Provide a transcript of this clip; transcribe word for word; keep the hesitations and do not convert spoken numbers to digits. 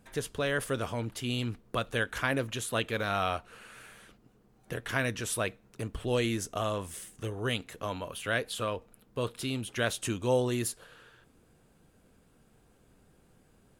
practice player for the home team, but they're kind of just like at a, they're kind of just like employees of the rink almost, right? So both teams dress two goalies.